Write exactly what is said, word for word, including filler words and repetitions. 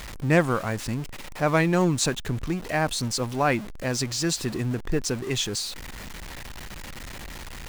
Never, I think, have I known such complete absence of light as existed in the pits of Ischus.